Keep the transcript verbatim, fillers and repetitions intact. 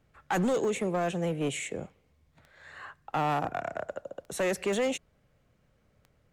одной очень важной вещью. Советские женщины